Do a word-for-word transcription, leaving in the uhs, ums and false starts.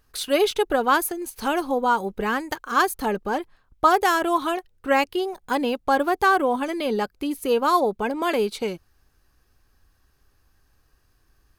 શ્રેષ્ઠ પ્રવાસન સ્થળ હોવા ઉપરાંત આ સ્થળ પર પદઆરોહણ, ટ્રેકિંગ અને પર્વતારોહણને લગતી સેવાઓ પણ મળે છે.